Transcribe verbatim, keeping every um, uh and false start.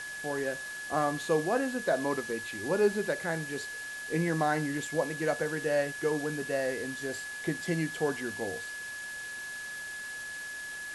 for you. Um, so what is it that motivates you? What is it that kind of just in your mind you're just wanting to get up every day, go win the day, and just continue towards your goals?